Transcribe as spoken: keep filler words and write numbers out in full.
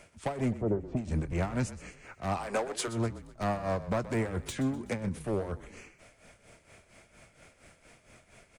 fighting for their season, to be honest. Uh, I know it's early, uh, but they are two and four.